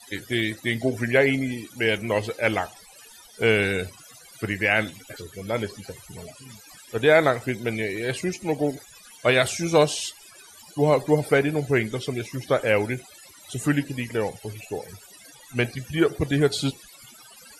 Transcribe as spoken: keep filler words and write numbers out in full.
det, det, det er en god film. Jeg er enig med, at den også er lang. Øh, fordi det er, altså, den er næsten tre timer lang. Så det er en lang film, men jeg, jeg synes, den er god. Og jeg synes også, du har, du har fat i nogle pointer, som jeg synes, der er ærgerligt. Selvfølgelig kan de ikke lave om på historien. Men de bliver på det her tid,